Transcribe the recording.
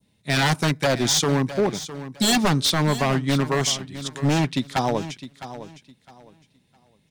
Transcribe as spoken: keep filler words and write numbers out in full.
And I think that is so important. Even some of our universities, community colleges,